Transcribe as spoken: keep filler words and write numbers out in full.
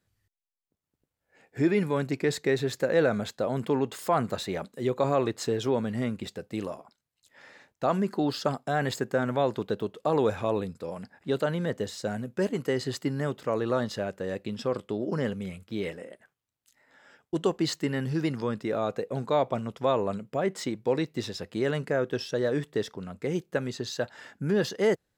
Hyvinvointikeskeisestä elämästä on tullut fantasia, joka hallitsee Suomen henkistä tilaa. Tammikuussa äänestetään valtuutetut aluehallintoon, jota nimetessään perinteisesti neutraali lainsäätäjäkin sortuu unelmien kieleen. Utopistinen hyvinvointiaate on kaapannut vallan paitsi poliittisessa kielenkäytössä ja yhteiskunnan kehittämisessä, myös eettisessä